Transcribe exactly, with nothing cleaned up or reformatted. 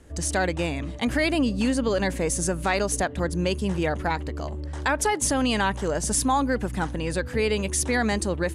to start a game, and creating a usable interface is a vital step towards making V R practical. Outside Sony and Oculus, a small group of companies are creating experimental Rift